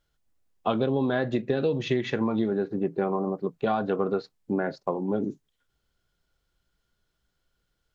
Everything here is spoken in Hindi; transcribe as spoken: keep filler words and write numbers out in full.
अगर वो मैच जीते हैं तो अभिषेक शर्मा की वजह से जीते हैं उन्होंने, मतलब क्या जबरदस्त मैच था वो। मैं